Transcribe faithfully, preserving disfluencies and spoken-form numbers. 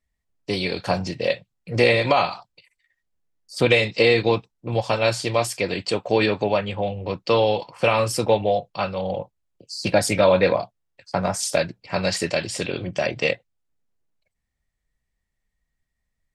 ていう感じで。で、まあ、それ、英語も話しますけど、一応公用語は日本語と、フランス語も、あの、東側では話したり、話してたりするみたいで。